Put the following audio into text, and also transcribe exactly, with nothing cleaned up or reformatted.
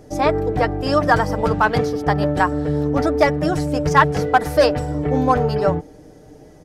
set objectius de desenvolupament sostenible, uns objectius fixats per fer un món millor.